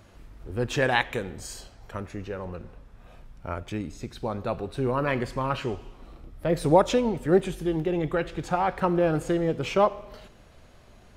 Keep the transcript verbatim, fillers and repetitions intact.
the Chet Atkins Country Gentleman uh, G six one two two. I'm Angus Marshall. Thanks for watching. If you're interested in getting a Gretsch guitar, come down and see me at the shop.